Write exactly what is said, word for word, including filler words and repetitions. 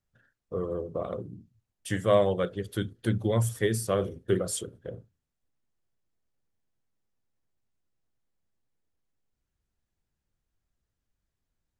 euh, bah, tu vas, on va dire, te, te goinfrer, ça, je te l'assure.